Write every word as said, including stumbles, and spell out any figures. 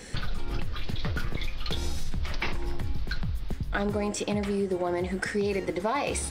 I'm going to interview the woman who created the device.